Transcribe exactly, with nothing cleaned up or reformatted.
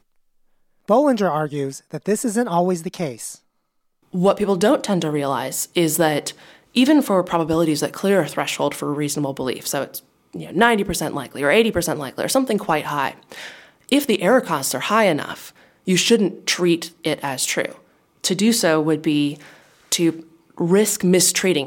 Bollinger argues that this isn't always the case. What people don't tend to realize is that even for probabilities that clear a threshold for reasonable belief, so it's you know, ninety percent likely or eighty percent likely or something quite high, if the error costs are high enough, you shouldn't treat it as true. To do so would be to risk mistreating,